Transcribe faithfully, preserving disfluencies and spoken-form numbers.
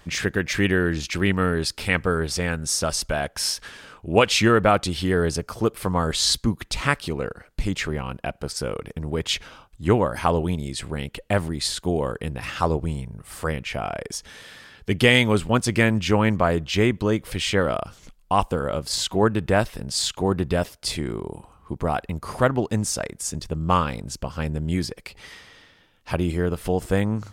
Trick-or-treaters, dreamers, campers, and suspects. What you're about to hear is a clip from our spooktacular Patreon episode in which your Halloweenies rank every score in the Halloween franchise. The gang was once again joined by J. Blake Fischera, author of Scored to Death and Scored to Death two, who brought incredible insights into the minds behind the music. How do you hear the full thing?